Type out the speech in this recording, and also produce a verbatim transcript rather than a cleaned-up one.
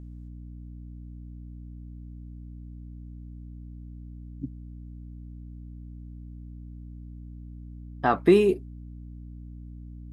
Tapi